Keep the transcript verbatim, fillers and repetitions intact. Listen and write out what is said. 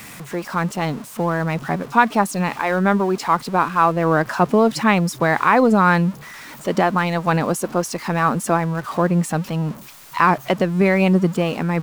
free content for my private podcast. And I, I remember we talked about how there were a couple of times where I was on the deadline of when it was supposed to come out. And so I'm recording something at, at the very end of the day and my